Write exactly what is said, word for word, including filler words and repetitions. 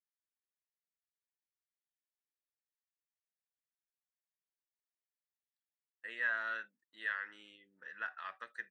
هي يعني لأ، أعتقد